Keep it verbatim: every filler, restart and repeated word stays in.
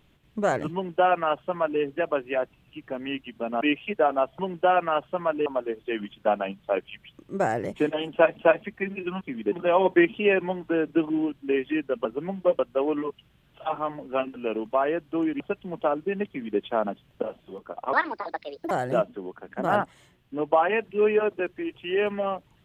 بله موږ دا ناسمه لهجه به زیاتې کمیږي بنا بیخي دا ناسمه دا ناسمه لهجه وي چې دا نه انصافي بله چې نه انصافي کوي زموږ کې وي او بیخي موږ د دغه لهجه د بزمون په بدلولو هم غند لرو باید دوی ریاست مطالبه نه کوي د چانه تاسو وکړه او مطالبه کوي تاسو وکړه کنه نو باید دوی د پی ټی ایم